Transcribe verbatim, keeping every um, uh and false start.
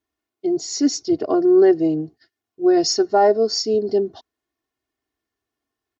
insisted on living where survival seemed impossible.